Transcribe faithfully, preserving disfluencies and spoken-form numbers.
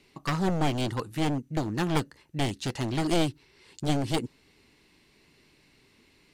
có hơn mười nghìn hội viên đủ năng lực để trở thành lương y, nhưng hiện